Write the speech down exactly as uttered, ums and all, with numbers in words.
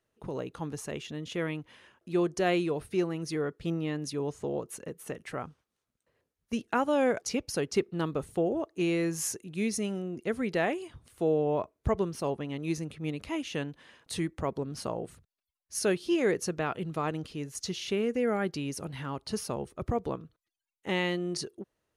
equally conversation and sharing your day, your feelings, your opinions, your thoughts, et cetera. The other tip, so tip number four, is using every day for problem solving and using communication to problem solve. So here it's about inviting kids to share their ideas on how to solve a problem. And